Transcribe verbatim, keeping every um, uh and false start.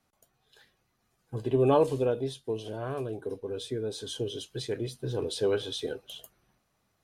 El tribunal podrà disposar la incorporació d'assessors especialistes a les seves sessions.